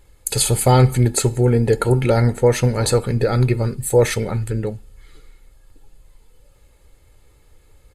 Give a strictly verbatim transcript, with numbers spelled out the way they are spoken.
Das Verfahren findet sowohl in der Grundlagenforschung als auch in der angewandten Forschung Anwendung.